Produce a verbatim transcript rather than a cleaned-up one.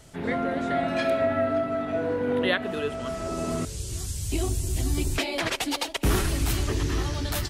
Yeah, I could do this one. You